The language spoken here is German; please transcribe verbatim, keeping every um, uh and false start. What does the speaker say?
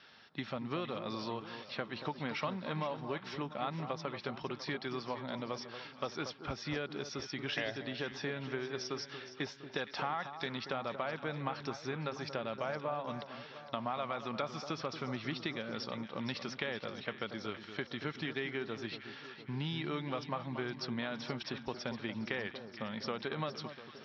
liefern würde. Also so, ich habe, ich gucke mir schon immer auf dem Rückflug an, was habe ich denn produziert dieses Wochenende, was, was ist passiert, ist es die Geschichte, die ich erzählen will, ist es, ist der Tag, den ich da dabei bin, macht es Sinn, dass ich da dabei war und normalerweise, und das ist das, was für mich wichtiger ist und, und nicht das Geld. Also ich habe ja diese fünfzig fünfzig Regel, dass ich nie irgendwas machen will zu mehr als fünfzig Prozent wegen Geld, sondern ich sollte immer zu